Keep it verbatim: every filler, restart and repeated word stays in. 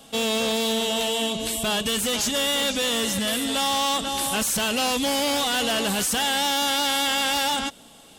بعد ذكر بإذن الله السلام على الحسن